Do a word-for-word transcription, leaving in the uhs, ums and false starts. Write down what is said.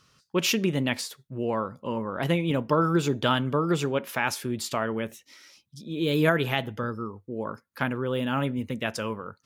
what should be the next war over? I think, you know, burgers are done. Burgers are what fast food started with. Yeah, you already had the burger war kind of really, and I don't even think that's over.